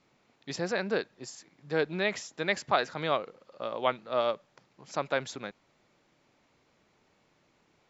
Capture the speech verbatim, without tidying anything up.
It hasn't ended. It's the next the next part is coming out uh one uh sometime soon. I